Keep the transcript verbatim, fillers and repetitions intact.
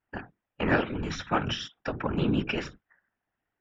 En algunes fonts toponímiques,